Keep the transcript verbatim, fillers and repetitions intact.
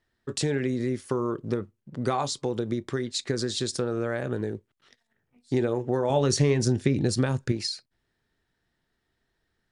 opportunity for the gospel to be preached, because it's just another avenue. You know, we're all his hands and feet and his mouthpiece.